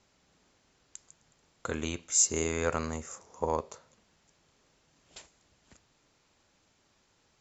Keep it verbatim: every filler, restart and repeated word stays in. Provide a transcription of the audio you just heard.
клип северный флот